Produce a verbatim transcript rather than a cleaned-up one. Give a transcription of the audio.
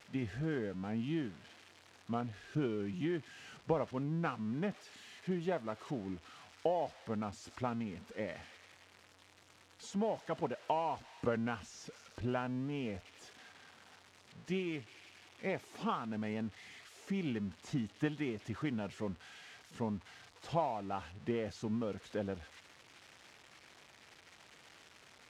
det hör man ju. Man hör ju bara på namnet hur jävla cool apornas planet är. Smaka på det, apornas planet. Det är fan med en filmtitel det, till skillnad från, från Tala, det är så mörkt eller...